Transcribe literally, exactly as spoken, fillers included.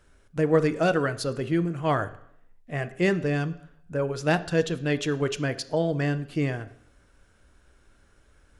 They were the utterance of the human heart, and in them there was that touch of nature which makes all men kin.